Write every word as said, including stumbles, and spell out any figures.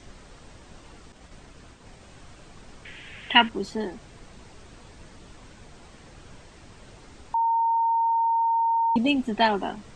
他不是。一定知道的。